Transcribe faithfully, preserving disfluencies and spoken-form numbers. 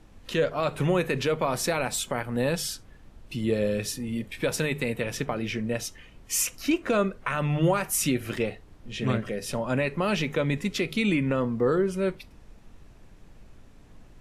que ah, tout le monde était déjà passé à la Super N E S, puis euh, plus personne n'était intéressé par les jeux N E S. Ce qui est comme à moitié vrai, j'ai ouais. l'impression. Honnêtement, j'ai comme été checker les numbers, là, pis